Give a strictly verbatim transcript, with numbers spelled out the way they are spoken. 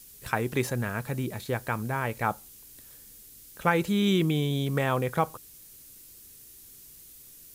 ไขปริศนาคดีอาชญากรรมได้ครับใครที่มีแมวในครอบ